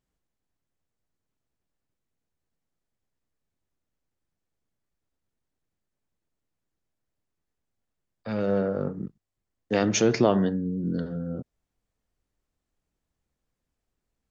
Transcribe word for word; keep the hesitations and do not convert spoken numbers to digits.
آه يعني مش هيطلع من